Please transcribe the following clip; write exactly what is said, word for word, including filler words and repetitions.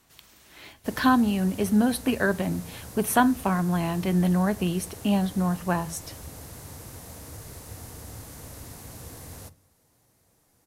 The commune is mostly urban, with some farmland in the northeast and northwest.